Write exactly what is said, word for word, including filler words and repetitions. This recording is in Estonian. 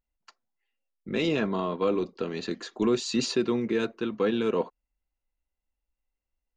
Meie maa vallutamiseks kulus sissetungijatel palju rohkem.